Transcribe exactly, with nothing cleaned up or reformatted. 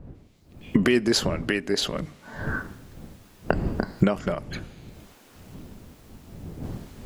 Beat this one, beat this one. Knock knock.